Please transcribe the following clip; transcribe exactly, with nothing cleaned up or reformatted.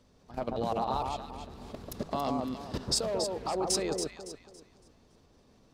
having a lot of options. Um, so I would say it's